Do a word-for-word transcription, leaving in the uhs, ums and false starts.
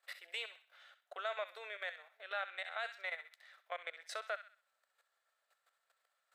יחידים, כולם עבדו ממנו, אלא מעט מהם, או המליצות